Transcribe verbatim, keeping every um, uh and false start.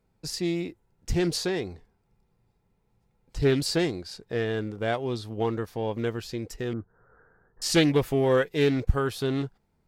to see Tim sing. Tim sings, and that was wonderful. I've never seen Tim sing before in person.